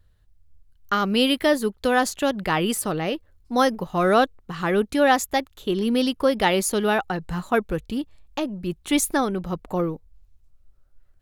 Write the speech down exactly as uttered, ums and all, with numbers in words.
America যুক্তৰাষ্ট্ৰত গাড়ী চলাই মই ঘৰত ভাৰতীয় ৰাস্তাত খেলিমেলিকৈ গাড়ী চলোৱাৰ অভ্যাসৰ প্ৰতি এক বিতৃষ্ণা অনুভৱ কৰোঁ।